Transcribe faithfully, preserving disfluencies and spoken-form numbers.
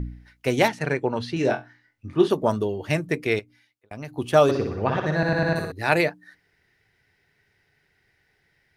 que ya es reconocida, incluso cuando gente que, que la han escuchado dice, pero vas a tener área.